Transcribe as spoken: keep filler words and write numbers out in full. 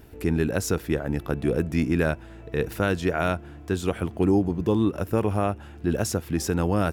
لكن للأسف يعني قد يؤدي إلى فاجعة تجرح القلوب وبظل أثرها للأسف لسنوات